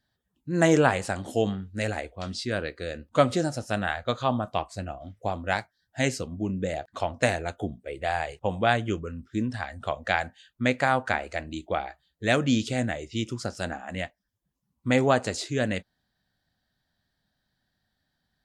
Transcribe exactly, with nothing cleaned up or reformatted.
ในหลายสังคมในหลายความเชื่อเหลือเกินความเชื่อทางศาสนาก็เข้ามาตอบสนองความรักให้สมบูรณ์แบบของแต่ละกลุ่มไปได้ผมว่าอยู่บนพื้นฐานของการไม่ก้าวไก่กันดีกว่าแล้วดีแค่ไหนที่ทุกศาสนาเนี่ยไม่ว่าจะเชื่อใน